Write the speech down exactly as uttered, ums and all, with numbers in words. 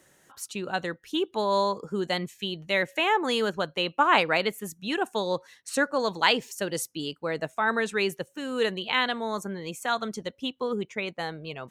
to other people who then feed their family with what they buy, right? It's this beautiful circle of life, so to speak, where the farmers raise the food and the animals, and then they sell them to the people who trade them, you know,